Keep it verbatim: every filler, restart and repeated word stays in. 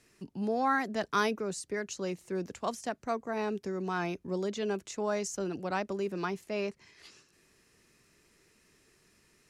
more that I grow spiritually through the twelve-step program, through my religion of choice, and what I believe in my faith,